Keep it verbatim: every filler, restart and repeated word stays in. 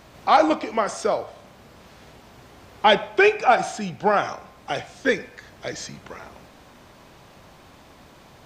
I look at myself. I think I see brown. I think I see brown.